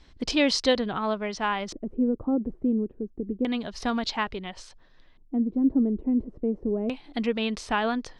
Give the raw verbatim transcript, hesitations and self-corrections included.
The tears stood in Oliver's eyes as he recalled the scene which was the beginning of so much happiness, and the gentleman turned his face away and remained silent,